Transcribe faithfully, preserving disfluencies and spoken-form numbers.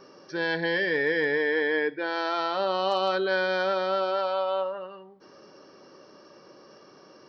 شهد على